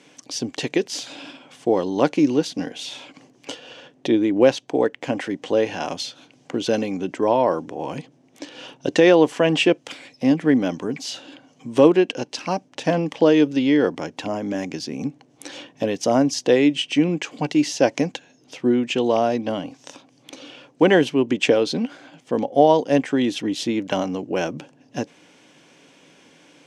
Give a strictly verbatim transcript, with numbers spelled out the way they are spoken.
some tickets for lucky listeners to the Westport Country Playhouse, presenting The Drawer Boy, a tale of friendship and remembrance, voted a top ten play of the year by Time magazine, and it's on stage June twenty-second through July ninth. Winners will be chosen from all entries received on the web at